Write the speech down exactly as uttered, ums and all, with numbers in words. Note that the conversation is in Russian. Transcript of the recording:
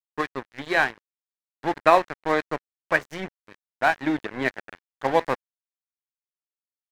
какое-то влияние. Бог дал какую-то позицию, да, людям некоторым. У кого-то